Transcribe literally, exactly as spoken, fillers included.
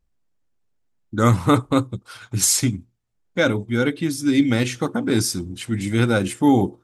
Não, assim. Cara, o pior é que isso daí mexe com a cabeça, tipo, de verdade. Tipo.